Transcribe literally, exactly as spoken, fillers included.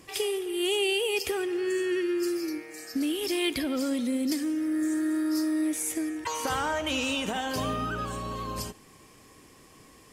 की धुन मेरे ढोल ना सुन। सानी धा